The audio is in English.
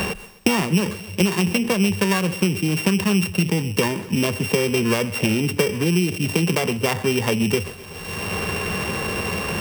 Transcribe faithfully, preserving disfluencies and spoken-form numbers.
Yeah, no, and I think that makes a lot of sense. You know, sometimes people don't necessarily love change, but really if you think about exactly how you just